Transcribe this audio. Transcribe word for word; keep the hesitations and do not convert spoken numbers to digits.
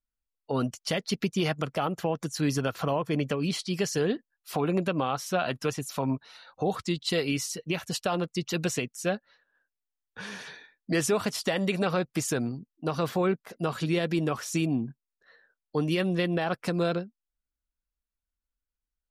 Und ChatGPT hat mir geantwortet zu unserer Frage, wenn ich da einsteigen soll, folgendermaßen, du hast jetzt vom Hochdeutschen ins Liechtensteinerdeutsch übersetzen. Wir suchen ständig nach etwas, nach Erfolg, nach Liebe, nach Sinn. Und irgendwann merken wir,